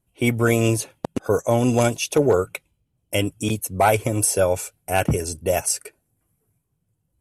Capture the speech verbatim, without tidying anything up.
He brings her own lunch to work and eats by himself at his desk.